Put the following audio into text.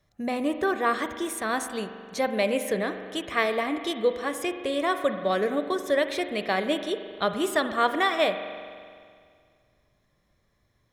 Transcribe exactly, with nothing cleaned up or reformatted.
मैंने तो राहत की सांस ली जब मैंने सुना कि थाईलैंड की गुफा से तेरह फुटबॉलरों को सुरक्षित निकालने की अभी संभावना है।